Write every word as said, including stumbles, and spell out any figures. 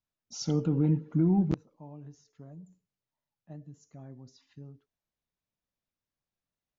So the wind blew with all his strength, and the sky was filled.